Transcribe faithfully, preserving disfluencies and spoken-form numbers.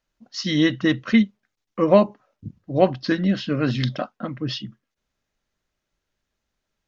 s'y était pris Europe pour obtenir ce résultat impossible.